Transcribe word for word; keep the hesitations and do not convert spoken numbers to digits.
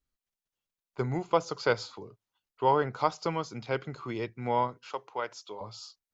The move was successful, drawing customers and helping create more ShopRite stores.